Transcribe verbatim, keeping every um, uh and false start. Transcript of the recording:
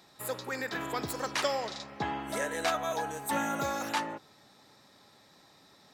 So queen it fanzo ratton. Yani lava ulizela.